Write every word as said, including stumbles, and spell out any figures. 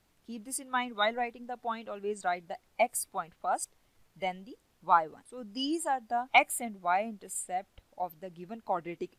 Keep this in mind while writing the point. Always write the x point first, then the y one. So these are the x and y intercept of the given quadratic